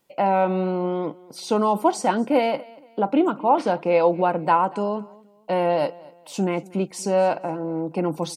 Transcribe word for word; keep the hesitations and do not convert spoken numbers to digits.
um, sono forse anche la prima cosa che ho guardato eh, su Netflix um, che non fosse